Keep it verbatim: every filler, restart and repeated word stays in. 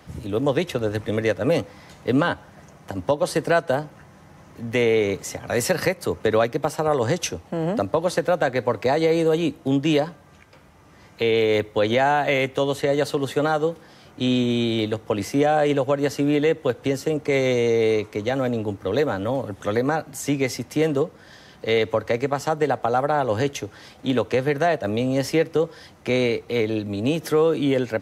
Y lo hemos dicho desde el primer día también. Es más, tampoco se trata de... Se agradece el gesto, pero hay que pasar a los hechos. Uh-huh. Tampoco se trata que porque haya ido allí un día, eh, pues ya eh, todo se haya solucionado y los policías y los guardias civiles pues piensen que, que ya no hay ningún problema, ¿no? El problema sigue existiendo eh, porque hay que pasar de la palabra a los hechos. Y lo que es verdad, también es cierto, que el ministro y el